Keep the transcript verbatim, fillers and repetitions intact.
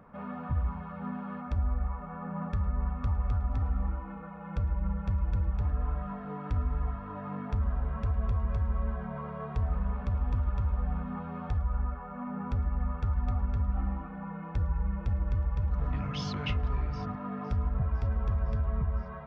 Intercession, please.